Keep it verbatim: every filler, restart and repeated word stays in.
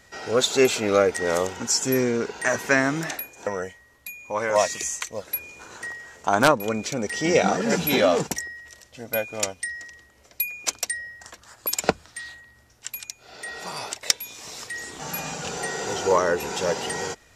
What station you like now? Let's do F M. Memory. Well, here, watch. Just, look. I know, but when you turn the key out. Turn the key off. Turn it back on. Fuck. Those wires are touching.